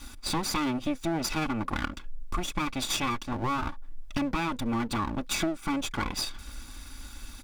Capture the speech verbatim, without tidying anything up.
So saying, he threw his head on the ground, pushed back his chair to the wall, and bowed to Mordaunt with true French grace.